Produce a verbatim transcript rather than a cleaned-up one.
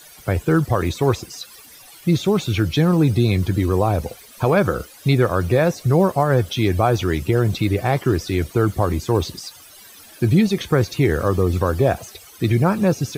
by third-party sources. These sources are generally deemed to be reliable. However, neither our guests nor R F G Advisory guarantee the accuracy of third-party sources. The views expressed here are those of our guest. They do not necessarily